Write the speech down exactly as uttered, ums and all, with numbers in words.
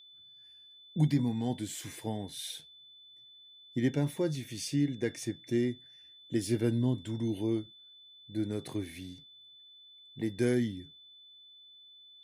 ou des moments de souffrance. Il est parfois difficile d'accepter les événements douloureux de notre vie, les deuils,